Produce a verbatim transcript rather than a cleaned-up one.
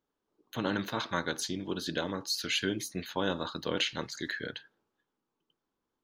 Von einem Fachmagazin wurde sie damals zur schönsten Feuerwache Deutschlands gekürt.